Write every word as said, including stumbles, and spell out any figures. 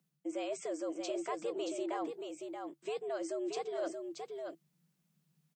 Dễ sử dụng trên các thiết bị di động. Viết nội dung chất lượng.